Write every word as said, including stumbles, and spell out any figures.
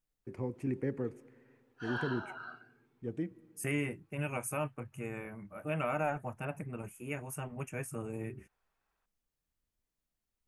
Red Hot Chili Peppers, me gusta mucho. ¿Y a ti? Sí, tienes razón, porque, bueno, ahora como están las tecnologías, usan mucho eso de